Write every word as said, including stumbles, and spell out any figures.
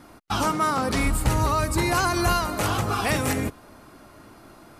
हमारी फौज आला है।